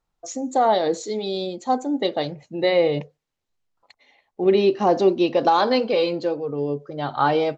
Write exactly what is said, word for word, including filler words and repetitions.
진짜 열심히 찾은 데가 있는데, 우리 가족이, 그 나는 개인적으로 그냥 아예